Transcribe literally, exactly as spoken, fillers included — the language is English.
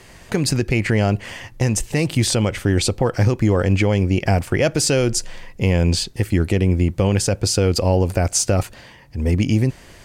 Welcome to the Patreon, and thank you so much for your support. I hope you are enjoying the ad-free episodes, and if you're getting the bonus episodes, all of that stuff, and maybe even